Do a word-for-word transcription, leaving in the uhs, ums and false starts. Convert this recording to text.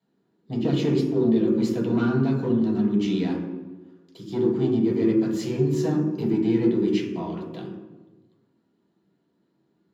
Mi piace rispondere a questa domanda con un'analogia. Ti chiedo quindi di avere pazienza e vedere dove ci porta.